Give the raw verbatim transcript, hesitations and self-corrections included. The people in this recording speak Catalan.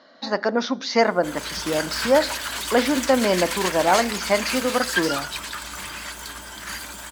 En cas que no s'observen deficiències, l'Ajuntament atorgarà la llicència d'obertura.